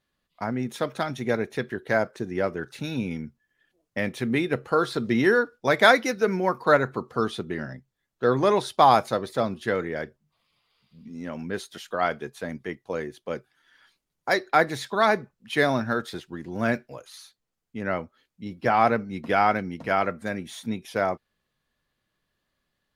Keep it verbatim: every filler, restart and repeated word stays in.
I mean, sometimes you got to tip your cap to the other team. And to me, to persevere, like I give them more credit for persevering. There are little spots. I was telling Jody, I, you know, misdescribed it saying big plays, but I, I described Jalen Hurts as relentless. You know, you got him, you got him, you got him. Then he sneaks out.